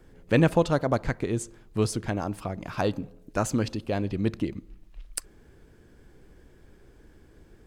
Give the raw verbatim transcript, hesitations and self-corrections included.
Wenn der Vortrag aber kacke ist, wirst du keine Anfragen erhalten. Das möchte ich gerne dir mitgeben.